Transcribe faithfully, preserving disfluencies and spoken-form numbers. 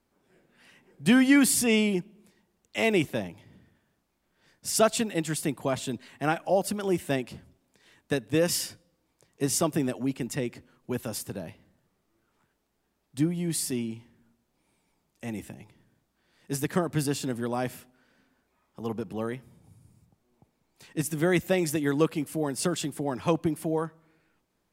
Do you see anything? Such an interesting question, and I ultimately think that this is something that we can take with us today. Do you see anything? Is the current position of your life a little bit blurry? Is the very things that you're looking for and searching for and hoping for